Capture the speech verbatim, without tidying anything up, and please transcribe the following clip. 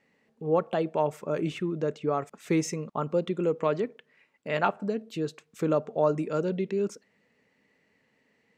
what type of uh, issue that you are facing on particular project, and after that just fill up all the other details.